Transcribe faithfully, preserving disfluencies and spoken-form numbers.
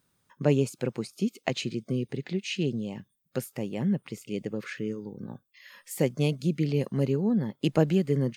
боясь пропустить очередные приключения, постоянно преследовавшие Луну. Со дня гибели Мариона и победы над